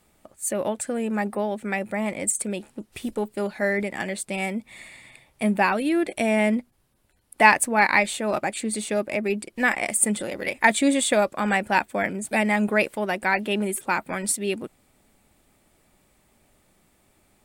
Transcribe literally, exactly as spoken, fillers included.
So ultimately, my goal for my brand is to make people feel heard and understand and valued. And that's why I show up. I choose to show up every day, not essentially every day. I choose to show up on my platforms. And I'm grateful that God gave me these platforms to be able to